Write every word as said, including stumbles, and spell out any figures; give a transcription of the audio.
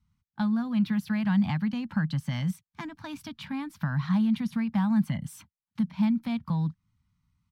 a low interest rate on everyday purchases, and a place to transfer high interest rate balances. The PenFed Gold